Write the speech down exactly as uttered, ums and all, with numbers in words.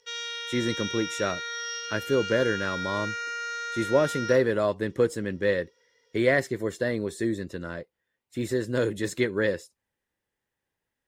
She's in complete shock. I feel better now, Mom. She's washing David off, then puts him in bed. He asks if we're staying with Susan tonight. She says no, just get rest.